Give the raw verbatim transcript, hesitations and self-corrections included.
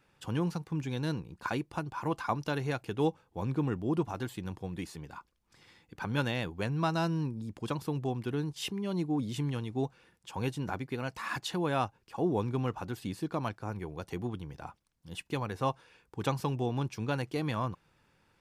전용 상품 중에는 가입한 바로 다음 달에 예약해도 원금을 모두 받을 수 있는 보험도 있습니다. 반면에 웬만한 이 보장성 보험들은 십 년이고 이십 년이고 정해진 납입 기간을 다 채워야 겨우 원금을 받을 수 있을까 말까 하는 경우가 대부분입니다. 쉽게 말해서 보장성 보험은 중간에 깨면